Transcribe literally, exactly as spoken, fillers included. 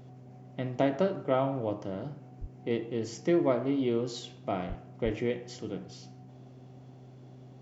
entitled Groundwater it is still widely used by graduate students